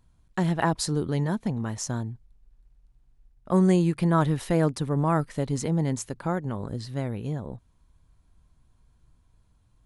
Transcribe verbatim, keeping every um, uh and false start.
I have absolutely nothing, my son. Only you cannot have failed to remark that His Eminence the Cardinal is very ill.